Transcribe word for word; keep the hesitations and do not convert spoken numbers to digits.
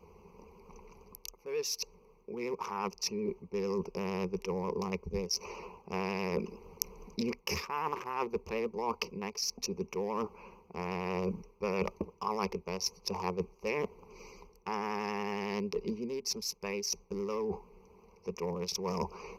First, we'll have to build uh, the door like this. Um, you can have the play block next to the door, uh, but I like it best to have it there. And you need some space below the door as well.